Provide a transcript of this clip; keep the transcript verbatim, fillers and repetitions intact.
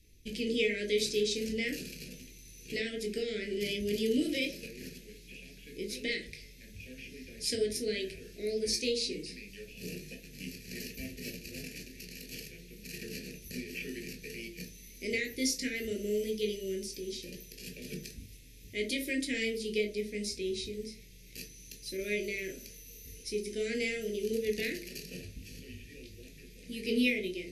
You can hear other stations now. Now it's gone, and then when you move it, it's back. So it's like all the stations. And at this time, I'm only getting one station. At different times, you get different stations. So right now, see, it's gone now. When you move it back, you can hear it again.